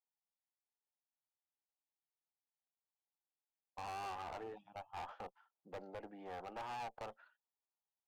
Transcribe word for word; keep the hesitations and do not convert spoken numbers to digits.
हाँ, अरे यार हाँ, बंदर भी है मतलब हाँ पर